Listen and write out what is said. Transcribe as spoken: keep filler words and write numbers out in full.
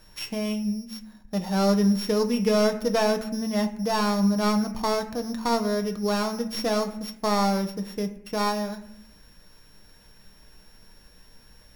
chains that held him so begirt about from the neck down that on the part uncovered it wound itself as far as the fifth gyre.